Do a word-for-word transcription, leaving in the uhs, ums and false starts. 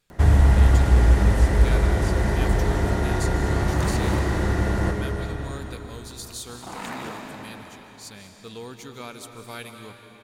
Remember the word that Moses the servant of the Lord commanded you, saying, "The Lord your God is providing you a